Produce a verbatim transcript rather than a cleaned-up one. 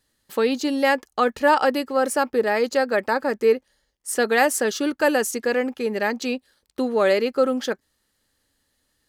फई जिल्ल्यांत अठरा अदीक वर्सां पिरायेच्या गटा खातीर सगळ्या सशुल्क लसीकरण केंद्रांची तूं वळेरी करूंक शकता?